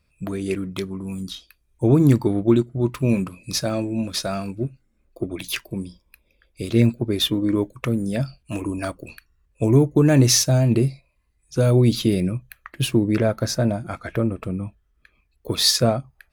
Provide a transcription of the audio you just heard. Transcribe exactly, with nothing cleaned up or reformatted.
bweyerudde bulungi. Obunyogovu buli ku butundu nsanvu mu musanvu ku buli kikumi era enkuba esuubirwa okutonnya mu lunaku. Olwokuna ne Ssande za wiiki eno tusuubira akasana akatonotono kw'ossa